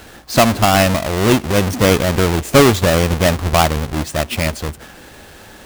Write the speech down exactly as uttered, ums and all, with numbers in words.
sometime late Wednesday and early Thursday, and again providing at least that chance of